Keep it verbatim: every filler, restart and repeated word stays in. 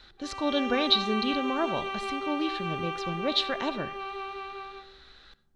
This golden branch is indeed a marvel. A single leaf from it makes one rich forever.